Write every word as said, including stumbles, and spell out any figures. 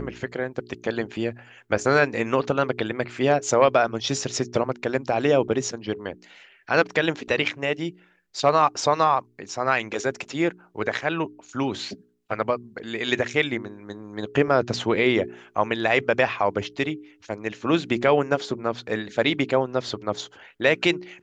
الفكره اللي انت بتتكلم فيها. بس انا النقطه اللي انا بكلمك فيها سواء بقى مانشستر سيتي طالما اتكلمت عليها او باريس سان جيرمان، انا بتكلم في تاريخ نادي صنع صنع صنع انجازات كتير ودخل له فلوس. فانا ب... اللي داخل لي من من من قيمه تسويقيه او من لعيب ببيعها وبشتري، فان الفلوس بيكون نفسه بنفسه، الفريق بيكون نفسه بنفسه. لكن